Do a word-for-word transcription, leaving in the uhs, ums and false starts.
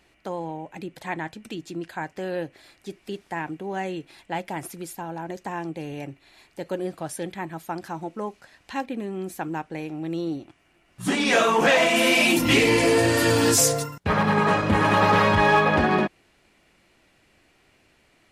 ต่ออดีตประธานาธิบดีจิมมี่คาร์เตอร์จิตติดตามด้วยรายการชีวิตชาวลาวในต่างแดนแต่ก่อนอื่นขอเชิญท่านรับฟังข่าวรอบโลกภาคที่หนึ่งสำหรับแรงมื้อนี้ วี โอ เอ News